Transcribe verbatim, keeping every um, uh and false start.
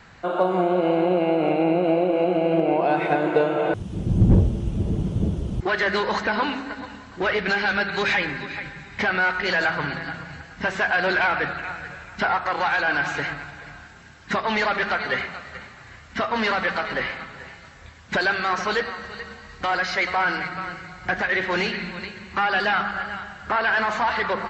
وجدوا أختهم وابنها مذبوحين كما قيل لهم، فسألوا العابد فأقر على نفسه فأمر بقتله فأمر بقتله فلما صلب قال الشيطان: أتعرفني؟ قال: لا. قال: أنا صاحبك.